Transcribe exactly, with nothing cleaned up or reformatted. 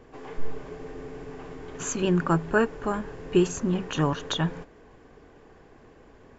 свинка пеппа песни джорджа